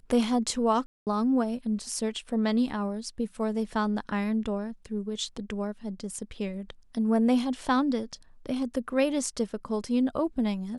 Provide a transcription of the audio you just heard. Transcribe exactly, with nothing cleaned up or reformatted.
They had to walk a long way and to search for many hours before they found the iron door through which the dwarf had disappeared, and when they had found it, they had the greatest difficulty in opening it.